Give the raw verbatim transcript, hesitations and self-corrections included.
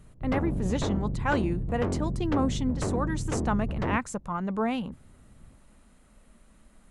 and every physician will tell you that a tilting motion disorders the stomach and acts upon the brain.